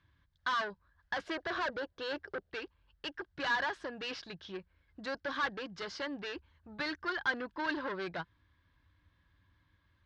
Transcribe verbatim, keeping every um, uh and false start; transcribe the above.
ਆਓ ਅਸੀਂ ਤੁਹਾਡੇ ਕੇਕ ਉੱਤੇ ਇੱਕ ਪਿਆਰਾ ਸੰਦੇਸ਼ ਲਿਖੀਏ ਜੋ ਤੁਹਾਡੇ ਜਸ਼ਨ ਦੇ ਬਿਲਕੁਲ ਅਨੁਕੂਲ ਹੋਵੇਗਾ।